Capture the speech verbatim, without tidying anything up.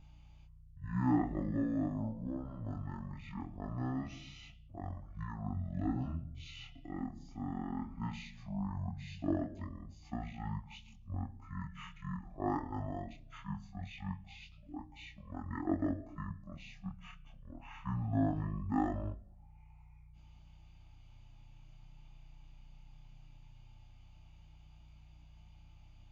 Yeah, hello everyone, my name is Johannes. I'm here in Lens. I have a history with starting physics, did my PhD high energy physics, like so many other people switched to machine learning then.